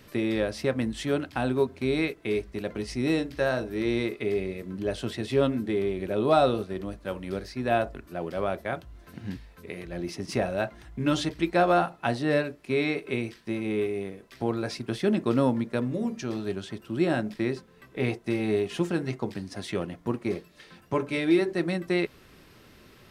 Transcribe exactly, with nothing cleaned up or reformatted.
Te hacía mención algo que este, la presidenta de eh, la Asociación de Graduados de nuestra universidad, Laura Vaca, uh-huh. eh, la licenciada, nos explicaba ayer que este, por la situación económica muchos de los estudiantes este, sufren descompensaciones. ¿Por qué? Porque evidentemente